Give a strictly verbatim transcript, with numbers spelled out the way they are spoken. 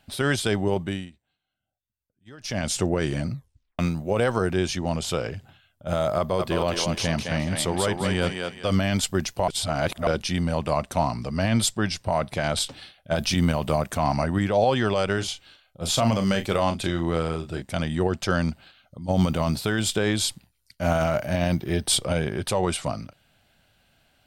Thursday will be your chance to weigh in on whatever it is you want to say uh, about, about the election, the election campaign. campaign. So write so me at, at the Mansbridge Podcast at gmail dot com. The Mansbridge Podcast at gmail dot com. I read all your letters. Uh, some of them make it onto uh, the kind of your turn moment on Thursdays, uh, and it's uh, it's always fun.